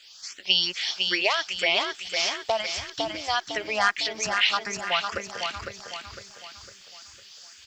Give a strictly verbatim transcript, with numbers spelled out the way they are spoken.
the, the reactant, reactant that is speeding up the reactions and happening more quickly.